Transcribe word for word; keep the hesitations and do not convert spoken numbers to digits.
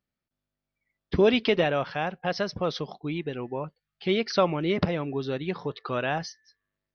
طوری که در آخر پس از پاسخگویی به ربات که یک سامانه پیامگذاری خودکار است